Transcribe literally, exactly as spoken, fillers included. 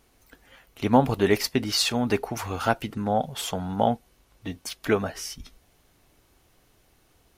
Les membres de l'expédition découvrent rapidement son manque de diplomatie.